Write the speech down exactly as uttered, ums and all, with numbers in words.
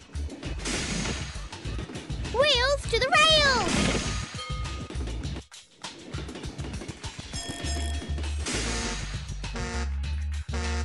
Wheels to the rails!